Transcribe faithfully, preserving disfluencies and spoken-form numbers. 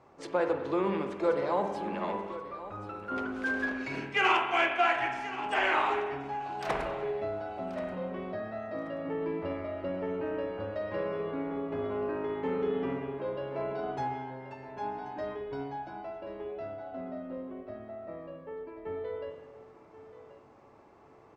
It's by the bloom of good health, you know. Get off my back and stay on!